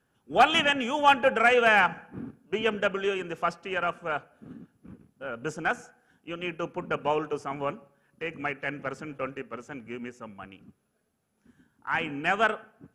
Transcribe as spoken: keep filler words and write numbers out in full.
Only when you want to drive a B M W in the first year of uh, uh, business, you need to put a bowl to someone, take my ten percent, twenty percent, give me some money. I never